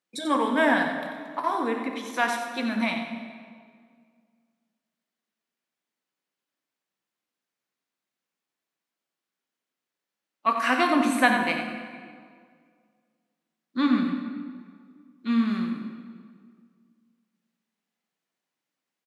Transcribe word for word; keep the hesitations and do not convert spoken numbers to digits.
기준으로는 '아 왜 이렇게 비싸?' 싶기는 해. 어 가격은 비싼데. 음. 음.